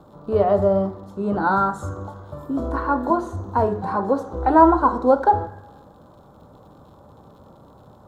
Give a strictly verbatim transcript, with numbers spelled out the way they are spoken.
يعذى ينقاس يتحقص أي تحقص على ما خاطوك